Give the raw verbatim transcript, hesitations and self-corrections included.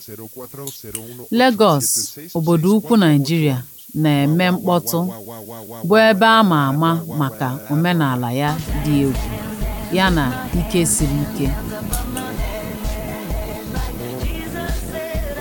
Lagos, obodo ukwu Nigeria, na-eme mkpọtụ, bụ ebe a ma ama maka omenala ya dị egwu, yana ike siri ike.